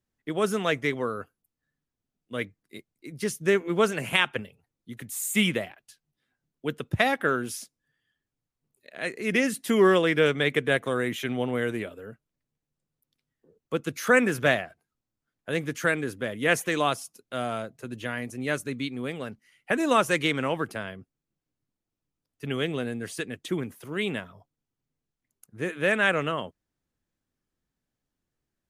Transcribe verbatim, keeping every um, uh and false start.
it wasn't like they were like it, it just they, it wasn't happening. You could see that. With the Packers, it is too early to make a declaration one way or the other. But the trend is bad. I think the trend is bad. Yes, they lost uh, to the Giants, and yes, they beat New England. Had they lost that game in overtime to New England, and they're sitting at two and three now, th- then I don't know.